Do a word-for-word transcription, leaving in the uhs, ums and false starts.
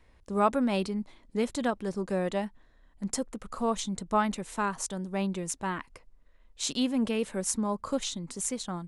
The robber maiden lifted up little Gerda and took the precaution to bind her fast on the reindeer's back. She even gave her a small cushion to sit on.